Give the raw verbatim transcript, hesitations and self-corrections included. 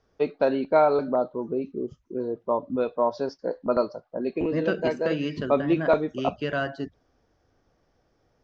एक तरीका अलग बात हो गई कि उस प्रोसेस बदल सकता है, लेकिन मुझे नहीं तो लगता है इसका अगर ये चलता है पब्लिक ना, का भी एक ही राज्य